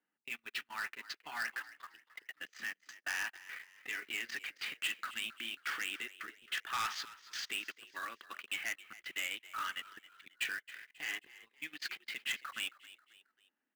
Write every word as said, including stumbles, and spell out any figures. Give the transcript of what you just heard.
in which markets are complete in the sense that there is a contingent claim being traded for each possible state of the world looking ahead from today on into the future, and we'll use contingent claim